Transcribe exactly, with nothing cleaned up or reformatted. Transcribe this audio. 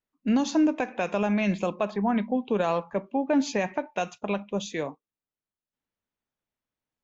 No s'han detectat elements del patrimoni cultural que puguen ser afectats per l'actuació.